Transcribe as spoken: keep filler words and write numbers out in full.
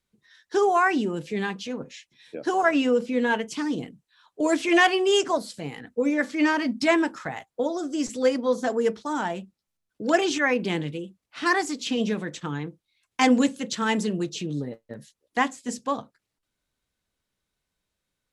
Who are you if you're not Jewish? Yeah. Who are you if you're not Italian? Or if you're not an Eagles fan, or you're, if you're not a Democrat? All of these labels that we apply, what is your identity? How does it change over time? And with the times in which you live? That's this book.